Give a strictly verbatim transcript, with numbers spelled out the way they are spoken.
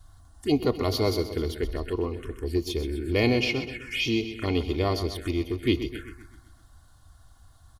fiindcă plasează telespectatorul într-o poziție leneșă și anihilează spiritul critic.